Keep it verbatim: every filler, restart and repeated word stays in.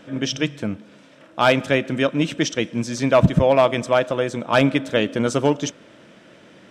Bestritten. Eintreten wird nicht bestritten. Sie sind auf die Vorlage in zweiter Lesung eingetreten. Das erfolgt